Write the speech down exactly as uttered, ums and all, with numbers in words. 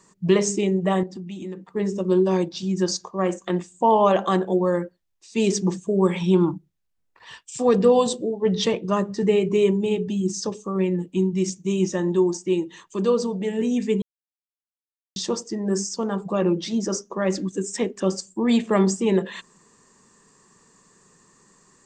blessing than to be in the presence of the Lord Jesus Christ and fall on our face before him. For those who reject God today, they may be suffering in these days and those days. For those who believe in him, trust in the Son of God, or Jesus Christ, who has set us free from sin,